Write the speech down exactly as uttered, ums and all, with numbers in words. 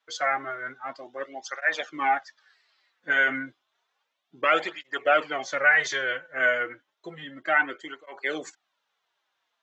samen een aantal buitenlandse reizen gemaakt. Um, buiten die, de buitenlandse reizen um, kom je elkaar natuurlijk ook heel